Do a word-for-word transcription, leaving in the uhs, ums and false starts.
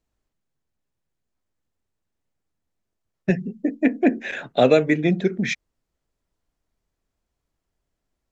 Adam bildiğin Türkmüş.